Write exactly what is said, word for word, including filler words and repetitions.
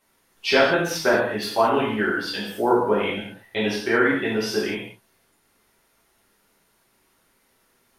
Chapman spent his final years in Fort Wayne and is buried in the city.